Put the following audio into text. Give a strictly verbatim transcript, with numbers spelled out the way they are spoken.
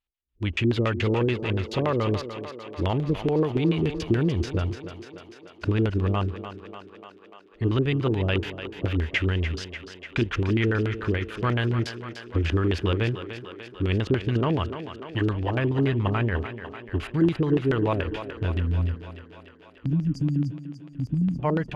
We choose our joys and sorrows long before we experience them. Good run. You're living the life of your dreams. Good career, great friends, luxurious living. You answer to no one. You're widely admired. You're free to live your life as you want. Heart